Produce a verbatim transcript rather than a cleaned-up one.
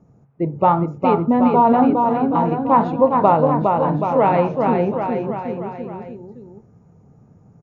the bank statement balance, and the cash book balance, and try to